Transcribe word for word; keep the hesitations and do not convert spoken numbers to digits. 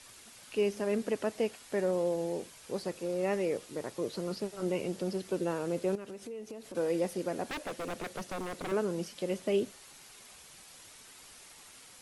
que estaba en Prepatec, pero, o sea, que era de Veracruz o no sé dónde, entonces pues la metieron a residencias, pero ella se iba a la prepa, que la prepa está en otro lado, ni siquiera está ahí.